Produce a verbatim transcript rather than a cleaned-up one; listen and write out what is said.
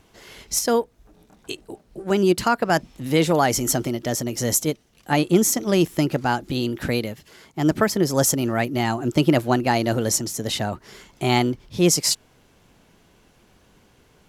So when you talk about visualizing something that doesn't exist, it I instantly think about being creative. And the person who's listening right now, I'm thinking of one guy I know who listens to the show, and he's extremely